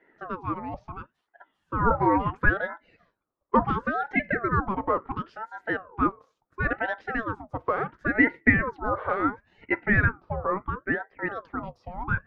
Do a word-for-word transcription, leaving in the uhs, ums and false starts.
So that's how it is. So very exciting. Okay, so let's take a little bit about predictions. So, um, for the prediction is about, so this Bears will have a Phantom Four in twenty twenty-two.